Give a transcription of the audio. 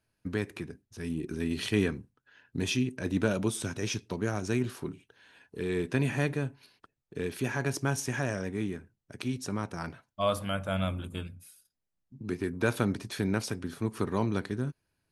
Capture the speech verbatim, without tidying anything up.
بات كده زي زي خيم. ماشي، ادي بقى بص هتعيش الطبيعة زي الفل. آه تاني حاجة، آه في حاجة اسمها السياحة العلاجية، اكيد سمعت عنها. اه، سمعت انا قبل كده. بتتدفن، بتدفن نفسك، بيدفنوك في الرملة كده.